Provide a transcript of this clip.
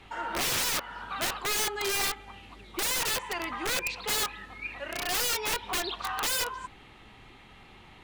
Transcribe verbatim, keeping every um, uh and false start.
виконує Віра Сердючка, Реня Кончковська.